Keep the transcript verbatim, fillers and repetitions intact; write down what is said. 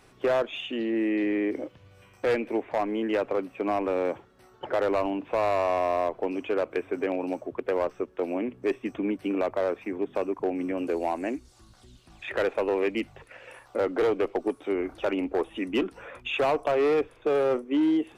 chiar și pentru familia tradițională care l-a anunțat conducerea P S D în urmă cu câteva săptămâni, vestitul meeting la care ar fi vrut să aducă un milion de oameni și care s-a dovedit uh, greu de făcut, chiar imposibil, și alta e să vii